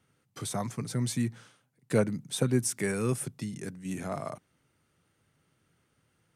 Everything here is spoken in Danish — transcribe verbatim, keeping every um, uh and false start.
på samfundet, så kan man sige, gør det så lidt skade, fordi at vi har